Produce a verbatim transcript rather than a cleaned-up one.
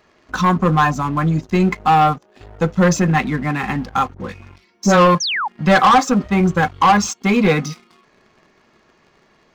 compromise on when you think of the person that you're going to end up with. So there are some things that are stated